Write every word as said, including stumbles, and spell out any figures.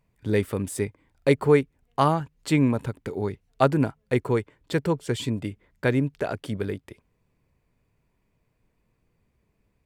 ꯂꯩꯐꯝꯁꯦ ꯑꯩꯈꯣꯏ ꯑꯥ ꯆꯤꯡ ꯃꯊꯛꯇ ꯑꯣꯏ ꯑꯗꯨꯅ ꯑꯩꯈꯣꯏ ꯆꯠꯊꯣꯛ ꯆꯠꯁꯤꯟꯗꯤ ꯀꯔꯤꯝꯇ ꯑꯀꯤꯕ ꯂꯩꯇꯦ꯫